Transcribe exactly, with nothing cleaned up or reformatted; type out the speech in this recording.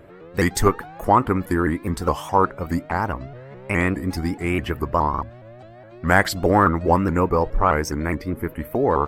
They took quantum theory into the heart of the atom and into the age of the bomb. Max Born won the Nobel Prize in nineteen fifty-four